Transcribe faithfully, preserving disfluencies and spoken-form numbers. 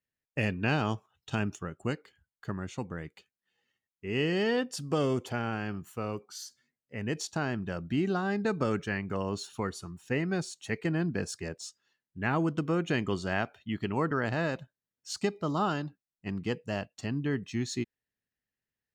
And now, time for a quick commercial break. It's bow time, folks, and it's time to beeline to Bojangles for some famous chicken and biscuits. Now with the Bojangles app, you can order ahead, skip the line, and get that tender, juicy